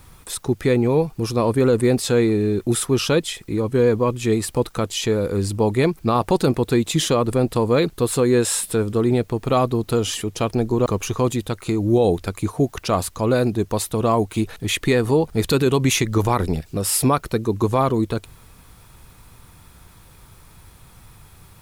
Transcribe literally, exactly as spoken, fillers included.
w skupieniu można o wiele więcej usłyszeć i o wiele bardziej spotkać się z Bogiem. No a potem po tej ciszy adwentowej, to co jest w Dolinie Popradu, też wśród Czarnych Gór, przychodzi taki wow, taki huk czas, kolendy, pastorałki, śpiewu i wtedy robi się gwarnie. Na smak tego gwaru i tak